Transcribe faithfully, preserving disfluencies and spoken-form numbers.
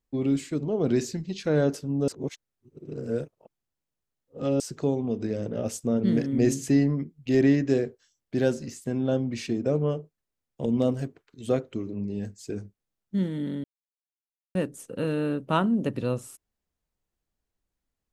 uğraşıyordum ama resim hiç hayatımda o e, a- sık olmadı yani. Aslında hani me- Hmm. mesleğim gereği de biraz istenilen bir şeydi ama ondan hep uzak durdum niyeyse. Hmm. Evet, e, ben de biraz